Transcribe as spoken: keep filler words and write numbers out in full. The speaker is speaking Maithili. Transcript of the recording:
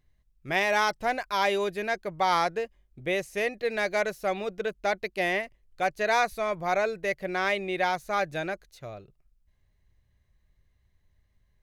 मैराथन आयोजनक बाद बेसेंट नगर समुद्र तटकेँ कचरासँ भरल देखनाइ निराशाजनक छल।